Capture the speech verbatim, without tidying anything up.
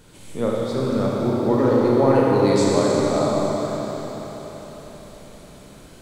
You know, so we're going to, we want it released like uh,